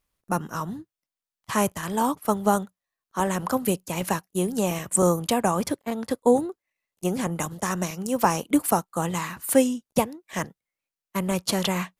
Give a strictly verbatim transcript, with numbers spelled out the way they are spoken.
bầm ổng, thay tả lót vân vân. Họ làm công việc chạy vặt giữ nhà, vườn, trao đổi thức ăn, thức uống. Những hành động tà mạn như vậy Đức Phật gọi là phi chánh hạnh, anachara.